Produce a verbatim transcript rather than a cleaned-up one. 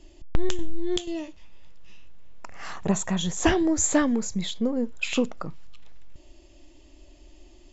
расскажи самую самую смешную шутку.